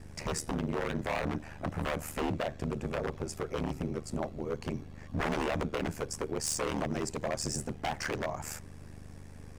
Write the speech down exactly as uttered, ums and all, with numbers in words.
test them in your environment, and provide feedback to the developers for anything that's not working. One of the other benefits that we're seeing on these devices is the battery life.